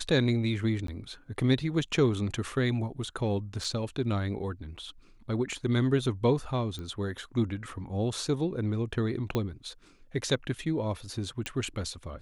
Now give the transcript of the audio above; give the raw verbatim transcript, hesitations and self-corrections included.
Notwithstanding these reasonings, a committee was chosen to frame what was called the Self-Denying Ordinance, by which the members of both houses were excluded from all civil and military employments, except a few offices which were specified.